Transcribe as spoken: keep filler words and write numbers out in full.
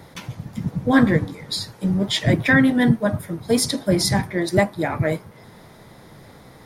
"Wandering Years", in which a journeyman went from place to place after his lekyare.